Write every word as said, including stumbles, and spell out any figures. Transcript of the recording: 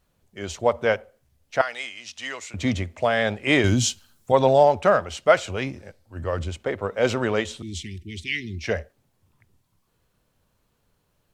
is what that Chinese geostrategic plan is for the long term, especially, regards this paper, as it relates to the Southwest Island chain.